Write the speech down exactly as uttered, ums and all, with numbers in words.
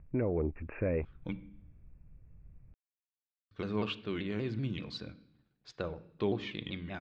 No one could say. Он сказал, что я изменился, стал толще и мягче.